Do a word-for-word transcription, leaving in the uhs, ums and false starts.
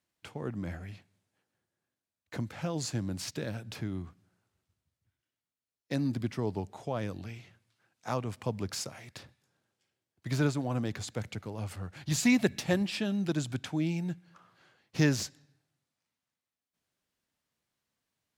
toward Mary compels him instead to end the betrothal quietly, out of public sight, because he doesn't want to make a spectacle of her. You see the tension that is between his